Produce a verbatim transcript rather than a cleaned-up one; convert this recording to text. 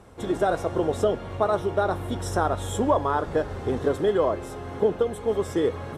Utilizar essa promoção para ajudar a fixar a sua marca entre as melhores. Contamos com você.